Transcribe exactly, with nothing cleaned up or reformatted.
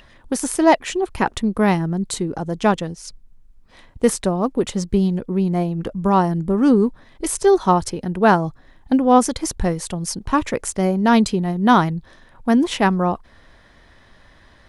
was the selection of Captain Graham and two other judges. This dog, which has been renamed Brian Boru, is still hearty and well, and was at his post on St Patrick's Day nineteen oh nine, when the Shamrock